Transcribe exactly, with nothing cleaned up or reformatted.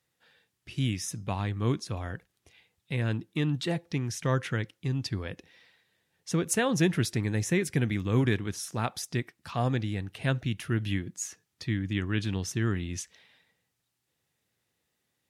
piece by Mozart and injecting Star Trek into it. So it sounds interesting, and they say it's going to be loaded with slapstick comedy and campy tributes to the original series.